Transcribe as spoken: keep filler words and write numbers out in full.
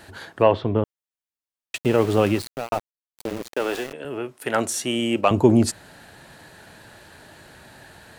jsem byl rok z hlediska financí, bankovnictví.